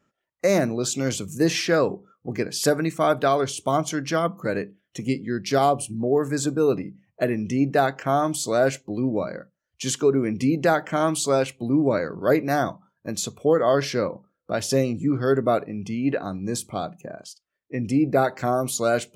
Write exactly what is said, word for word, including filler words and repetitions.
And listeners of this show will get a seventy-five dollars sponsored job credit to get your jobs more visibility at Indeed.com slash Blue Wire. Just go to Indeed.com slash Blue Wire right now and support our show by saying you heard about Indeed on this podcast. Indeed.com slash